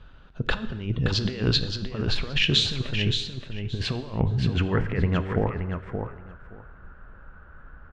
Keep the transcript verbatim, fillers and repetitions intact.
Accompanied as it is by the Thrush's symphony, this alone is worth getting up for.